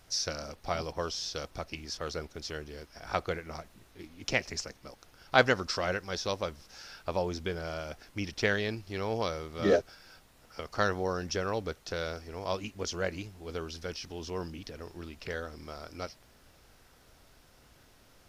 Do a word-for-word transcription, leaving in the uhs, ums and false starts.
It's a pile of horse uh, pucky, as far as I'm concerned. Yeah, how could it not? It can't taste like milk. I've never tried it myself. I've I've always been a meatitarian, you know, of, uh, yeah. a carnivore in general. But uh, you know, I'll eat what's ready, whether it's vegetables or meat. I don't really care. I'm uh, not.